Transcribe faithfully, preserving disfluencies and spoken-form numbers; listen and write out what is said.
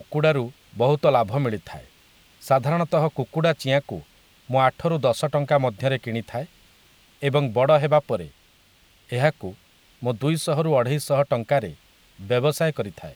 କୁକୁଡ଼ାରୁ ବହୁତ ଲାଭ ମିଳିଥାଏ । ସାଧାରଣତଃ କୁକୁଡ଼ା ଚିଆଁକୁ ମୁଁ ଆଠରୁ ଦଶ ଟଙ୍କା ମଧ୍ୟରେ କିଣିଥାଏ ଏବଂ ବଡ଼ ହେବା ପରେ ଏହାକୁ ମୁଁ ଦୁଇଶହରୁ ଅଢ଼େଇଶହ ଟଙ୍କାରେ ବ୍ୟବସାୟ କରିଥାଏ ।